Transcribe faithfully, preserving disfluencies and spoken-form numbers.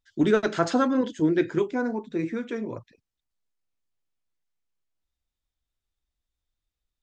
우리가 다 찾아보는 것도 좋은데 그렇게 하는 것도 되게 효율적인 것 같아.